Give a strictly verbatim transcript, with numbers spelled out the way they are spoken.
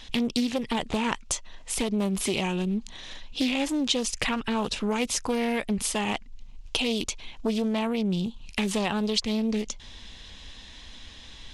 And even at that, said Nancy Ellen, he hasn't just come out right square and said, Kate, will you marry me, as I understand it?